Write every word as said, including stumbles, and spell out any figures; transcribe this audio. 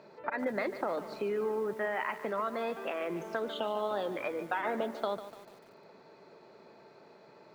fundamental to the economic and social and, and environmental